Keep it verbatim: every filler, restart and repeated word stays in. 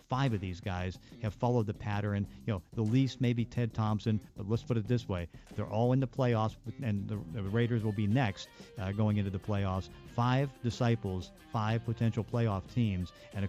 five of these guys have followed the pattern. You know, the least maybe Ted Thompson, but let's put it this way. They're all in the playoffs, and the, the Raiders will be next uh, going into the playoffs. Five disciples, five potential playoff teams, and